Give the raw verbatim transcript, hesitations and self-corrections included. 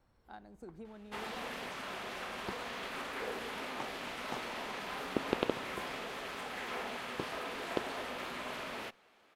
หนังสือพิมพ์วันนี้